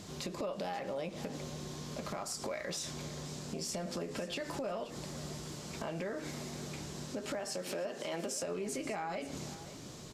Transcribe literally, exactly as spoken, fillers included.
to quilt diagonally across squares. You simply put your quilt under the presser foot and the Sew Easy guide.